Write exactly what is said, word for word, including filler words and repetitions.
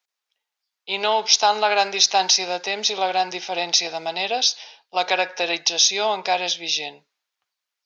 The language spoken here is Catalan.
I no obstant la gran distància de temps i la gran diferència de maneres, la caracterització encara és vigent.